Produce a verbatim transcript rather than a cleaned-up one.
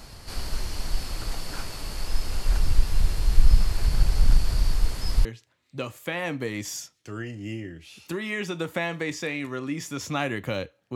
The fan base. Three years. Three years of the fan base saying release the Snyder Cut.